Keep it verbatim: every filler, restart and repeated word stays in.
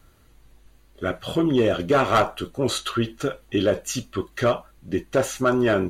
La première Garratt construite est la type K des Tasmanian